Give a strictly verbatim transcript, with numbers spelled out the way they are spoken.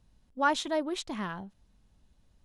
Why should I wish to have?